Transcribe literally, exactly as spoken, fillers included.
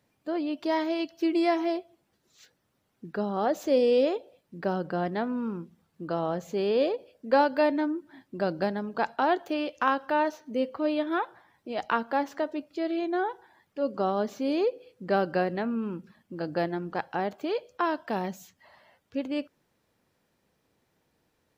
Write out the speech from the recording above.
तो ये क्या है, एक चिड़िया है। ग से गगनम, ग से गगनम, गगनम का अर्थ है आकाश। देखो यहाँ ये आकाश का पिक्चर है ना, तो ग से गगनम, गगनम का अर्थ है आकाश। फिर देखो